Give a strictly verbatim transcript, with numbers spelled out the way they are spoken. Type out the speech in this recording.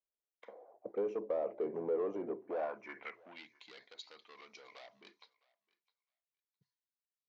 Ha preso parte in numerosi doppiaggi, tra cui Chi è che ha stato Roger Rabbit?